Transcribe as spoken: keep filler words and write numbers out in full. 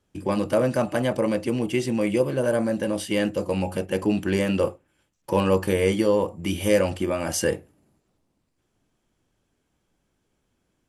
Y cuando estaba en campaña prometió muchísimo y yo verdaderamente no siento como que esté cumpliendo con lo que ellos dijeron que iban a hacer.